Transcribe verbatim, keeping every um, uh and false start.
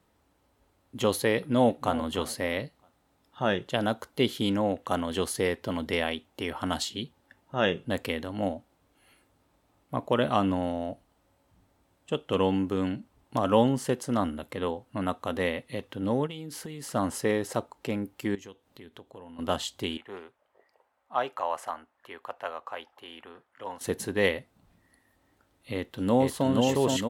女性、農家の女性はい。じゃなくて非農家の女性との出会いっていう話はい。だけれども、まあこれあのちょっと論文、まあ論説なんだけどの中で、えっと農林水産政策研究所っていうところの出している相川さんっていう方が書いている論説で、えっと農村少子